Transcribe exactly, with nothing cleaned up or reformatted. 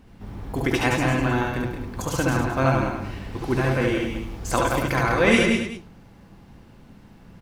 กูไปแคสงานมาเป็นโฆษณาฝรั่งกูได้ไปเซาท์แอฟริกาเว้ย